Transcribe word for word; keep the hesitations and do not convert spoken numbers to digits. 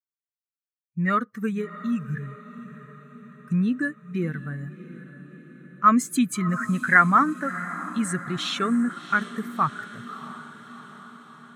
Мертвые игры. Книга первая. О мстительных некромантах и запрещенных артефактах.